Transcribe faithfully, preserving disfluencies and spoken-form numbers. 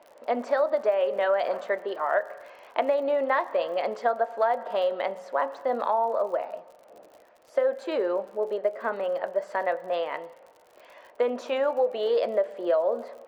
until the day Noah entered the ark, and they knew nothing until the flood came and swept them all away. So too will be the coming of the Son of Man. Then two will be in the field,